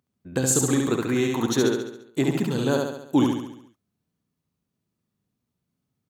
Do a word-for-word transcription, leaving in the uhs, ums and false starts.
assembly പ്രക്രിയയെക്കുറിച്ച് എനിക്ക് നല്ല